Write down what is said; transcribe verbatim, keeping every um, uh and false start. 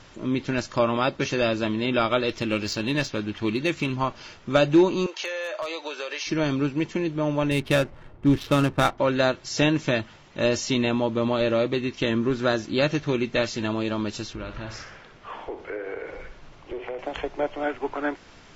میتونست کارآمد بشه در زمینه لااقل اطلاع رسانی نسبت به تولید فیلم ها، و دو اینکه آیا گزارشی رو امروز میتونید به عنوان یکی از دوستان فعال در صنف سینما به ما ارائه بدید که امروز وضعیت تولید در سینما ایران به چه صورت هست؟ خب جسارتا خدمتتون عرض بکنم